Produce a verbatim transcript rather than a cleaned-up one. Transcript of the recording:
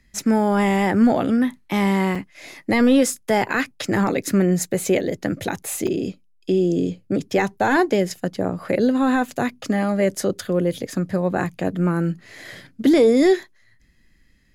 Små eh, moln. Eh, nej men just eh, akne har liksom en speciell liten plats i, i mitt hjärta. Dels för att jag själv har haft akne och vet så otroligt liksom påverkad man blir.